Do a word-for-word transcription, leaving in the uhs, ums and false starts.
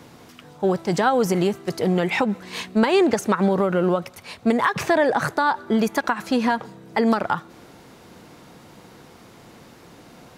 هو التجاوز اللي يثبت أنه الحب ما ينقص مع مرور الوقت. من أكثر الأخطاء اللي تقع فيها المرأة